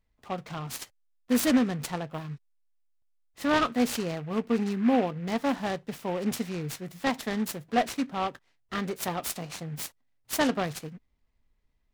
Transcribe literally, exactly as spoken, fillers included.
podcast, The Zimmerman Telegram. Throughout this year, we'll bring you more never-heard-before interviews with veterans of Bletchley Park and its outstations, celebrating